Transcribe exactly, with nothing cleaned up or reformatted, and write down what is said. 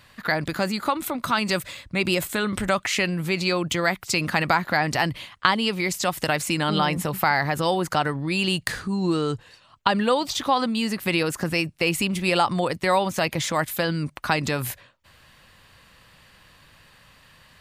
background, because you come from kind of maybe a film production, video directing kind of background, and any of your stuff that I've seen online mm. so far has always got a really cool, I'm loath to call them music videos because they, they seem to be a lot more, they're almost like a short film kind of